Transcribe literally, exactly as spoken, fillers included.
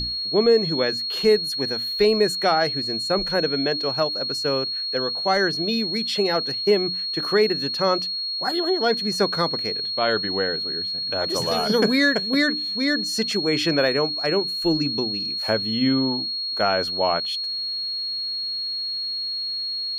woman who has kids with a famous guy who's in some kind of a mental health episode that requires me reaching out to him to create a detente. Why do you want your life to be so complicated? Buyer beware is what you're saying. That's just, a lot. It's a weird, weird, weird situation that I don't, I don't fully believe. Have you guys watched